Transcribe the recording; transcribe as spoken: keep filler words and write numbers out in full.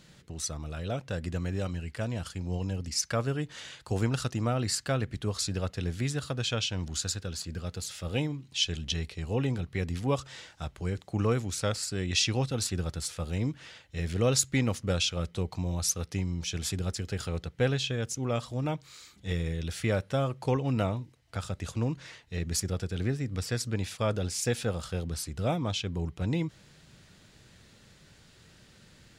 פורסם הלילה, תאגיד המדיה האמריקני, האחים וורנר דיסקאברי, קרובים לחתימה על עסקה לפיתוח סדרת טלוויזיה חדשה שמבוססת על סדרת הספרים של ג'יי קיי רולינג. על פי הדיווח, הפרויקט כולו יבוסס ישירות על סדרת הספרים, ולא על ספין-אוף בהשראתו כמו הסרטים של סדרת סרטי חיות הפלא שיצאו לאחרונה. לפי האתר, כל עונה, ככה תכנון, בסדרת הטלוויזיה התבסס בנפרד על ספר אחר בסדרה, מה שבאולפנים